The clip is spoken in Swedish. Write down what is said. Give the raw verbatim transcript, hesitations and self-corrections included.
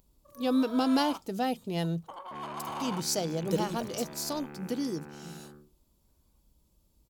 Ja, man märkte verkligen det du säger. De här hade ett sånt driv.